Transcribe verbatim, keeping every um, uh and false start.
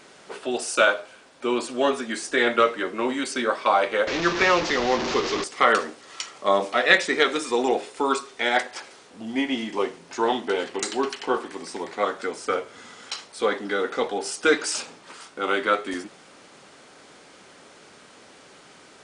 a full set. Those ones that you stand up, you have no use of your hi-hat, and you're balancing on one foot, so it's tiring. Um, I actually have, this is a little first act mini like drum bag, but it works perfect for this little cocktail set. So I can get a couple of sticks, and I got these